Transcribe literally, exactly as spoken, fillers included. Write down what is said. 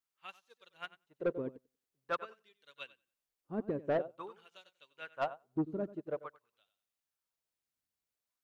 हास्यप्रधान चित्रपट डबल दी ट्रबल हा त्याचा दोन हजार चौदा चा दुसरा चित्रपट होता.